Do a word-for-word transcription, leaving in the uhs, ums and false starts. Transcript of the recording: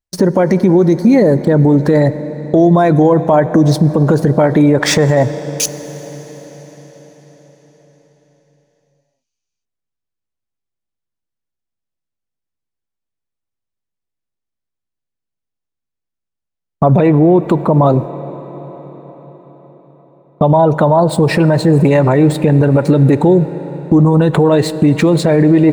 त्रिपाठी की वो देखी है, क्या बोलते हैं, oh my God part two, जिसमें पंकज त्रिपाठी अक्षय है। हाँ भाई वो तो कमाल कमाल कमाल सोशल मैसेज दिया है भाई उसके अंदर। मतलब देखो, उन्होंने थोड़ा स्पिरिचुअल साइड भी